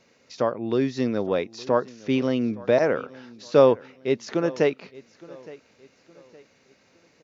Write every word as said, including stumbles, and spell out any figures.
start losing the weight, start feeling better. So it's going to take